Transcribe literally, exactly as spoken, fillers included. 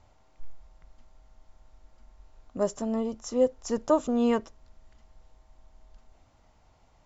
восстановить цвет цветов нет